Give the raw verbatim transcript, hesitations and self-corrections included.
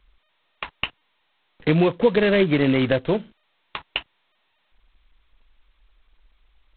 imwe kuongerera igiri ni ithatu